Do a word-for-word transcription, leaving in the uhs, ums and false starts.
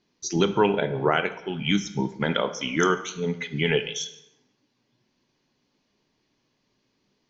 liberal and radical youth movement of the European Communities.